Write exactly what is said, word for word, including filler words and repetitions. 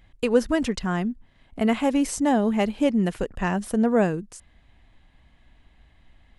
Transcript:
It was winter time, and a heavy snow had hidden the footpaths and the roads.